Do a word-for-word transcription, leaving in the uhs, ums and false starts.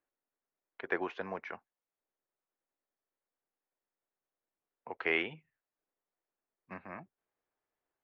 que te gusten mucho. Okey. Ujú.